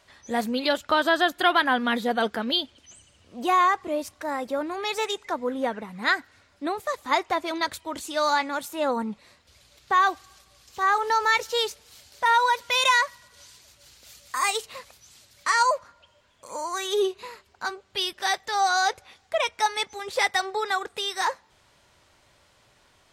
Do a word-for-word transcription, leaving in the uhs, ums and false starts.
Les millors coses es troben al marge del camí. Ja, però és que jo només he dit que volia berenar. No em fa falta fer una excursió a no sé on. Pau, Pau, no marxis. Pau, espera. Ai, au. Ui, em pica tot. Crec que m'he punxat amb una ortiga.